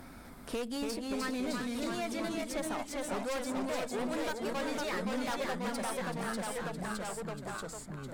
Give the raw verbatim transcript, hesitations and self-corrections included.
계기인식 동안에는 희미해지는 빛에서 어두워지는 게 오 분밖에 걸리지 않는다고 덧붙였습니다.